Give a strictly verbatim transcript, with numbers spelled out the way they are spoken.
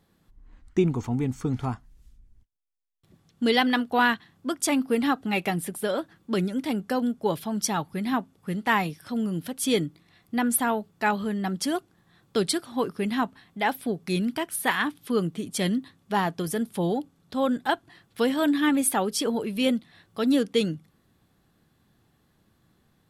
Tin của phóng viên Phương Thoa. mười lăm năm qua, bức tranh khuyến học ngày càng rực rỡ bởi những thành công của phong trào khuyến học, khuyến tài không ngừng phát triển. Năm sau cao hơn năm trước. Tổ chức Hội khuyến học đã phủ kín các xã, phường, thị trấn và tổ dân phố, thôn, ấp với hơn hai mươi sáu triệu hội viên, có nhiều tỉnh